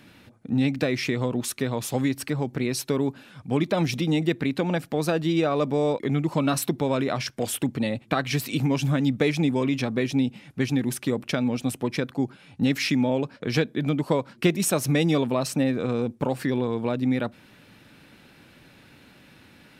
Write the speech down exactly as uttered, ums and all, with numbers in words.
niekdajšieho ruského, sovietskeho priestoru. Boli tam vždy niekde prítomné v pozadí, alebo jednoducho nastupovali až postupne. Takže si ich možno ani bežný volič a bežný, bežný ruský občan možno spočiatku nevšimol, že jednoducho, kedy sa zmenil vlastne profil Vladimíra.